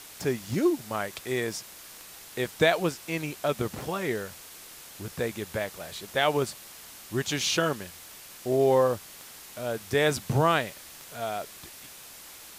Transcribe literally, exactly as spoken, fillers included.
to you, Mike, is if that was any other player, would they get backlash? If that was Richard Sherman or uh, Des Bryant, uh,